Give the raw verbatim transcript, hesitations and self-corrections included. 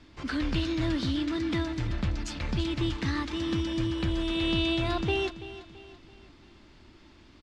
గుండెల్లో ఏముందో చెప్పేది కాదే.